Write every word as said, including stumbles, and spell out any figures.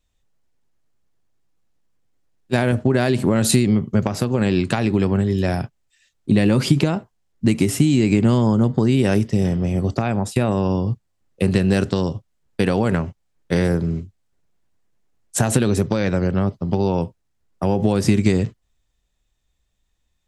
Claro, es pura álgebra. Bueno, sí, me, me pasó con el cálculo, ponerle la, y la lógica de que sí, de que no, no podía, ¿viste? Me costaba demasiado entender todo. Pero bueno, eh, se hace lo que se puede también, ¿no? Tampoco, tampoco puedo decir que